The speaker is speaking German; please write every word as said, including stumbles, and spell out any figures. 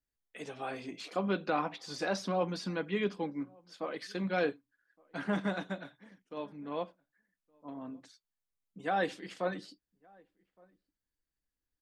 Ey, da war ich, ich glaube, da habe ich das erste Mal auch ein bisschen mehr Bier getrunken. Das war extrem geil. So auf dem Dorf. Und ja, ich, ich fand, ich,